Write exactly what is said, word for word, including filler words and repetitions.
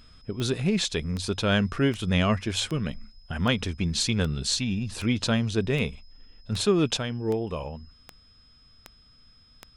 It was at Hastings that I improved in the art of swimming. I might have been seen in the sea three times a day, and so the time rolled on.